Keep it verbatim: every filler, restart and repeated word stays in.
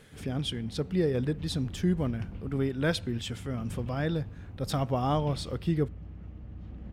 fjernsyn, så bliver jeg lidt ligesom typerne, og du ved, lastbilchaufføren fra Vejle, der tager på Aros og kigger